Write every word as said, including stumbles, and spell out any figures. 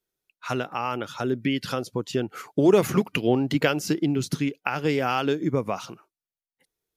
Halle A nach Halle B transportieren oder Flugdrohnen die ganze Industrieareale überwachen.